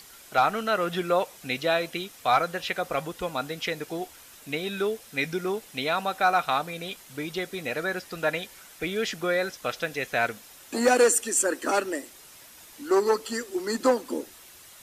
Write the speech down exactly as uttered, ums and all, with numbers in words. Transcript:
రానున్న రోజుల్లో నిజాయితీ, పారదర్శక ప్రభుత్వం అందించేందుకు నీళ్లు, నిధులు, నియామకాల హామీని బీజేపీ నెరవేరుస్తుందని పీయూష్ గోయల్ స్పష్టం చేశారు. टीआरएस की सरकार ने लोगों की उम्मीदों को